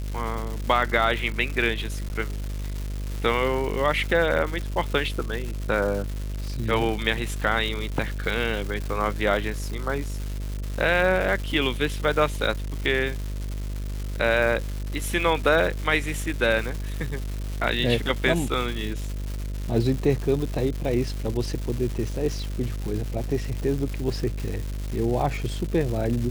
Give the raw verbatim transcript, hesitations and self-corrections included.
uma bagagem bem grande assim pra mim. Então eu, eu acho que é, é muito importante também, tá? Eu me arriscar em um intercâmbio, então numa viagem assim, mas é aquilo, ver se vai dar certo, porque é, e se não der, mas e se der, né? A gente é, fica pensando é, nisso. Mas o intercâmbio tá aí pra isso, pra você poder testar esse tipo de coisa, pra ter certeza do que você quer. Eu acho super válido.